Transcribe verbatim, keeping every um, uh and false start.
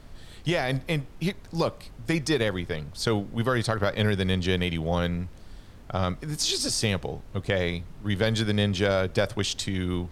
Yeah, and, and he, look, they did everything. So we've already talked about Enter the Ninja in eighty-one. Um, it's just a sample, okay? Revenge of the Ninja, Death Wish two,